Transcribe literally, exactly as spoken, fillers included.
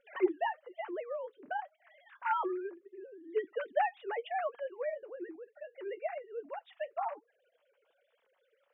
I accidentally rolled, but um, this goes back to my childhood where the women would cook and the guys would watch football.